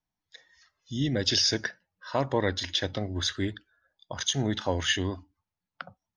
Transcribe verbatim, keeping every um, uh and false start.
Ийм ажилсаг хар бор ажилд чаданги бүсгүй орчин үед ховор шүү.